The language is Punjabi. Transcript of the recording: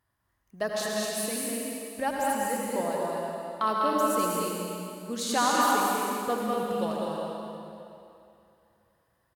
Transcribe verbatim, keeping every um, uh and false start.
ਦਕਸ਼ਮੀਤ ਸਿੰਘ, ਪ੍ਰਭਸਿਮਰਤ ਕੌਰ, ਆਗਮ ਸਿੰਘ, ਗੁਰਸ਼ਾਮ ਸਿੰਘ, ਪਵਨੀਤ ਕੌਰ।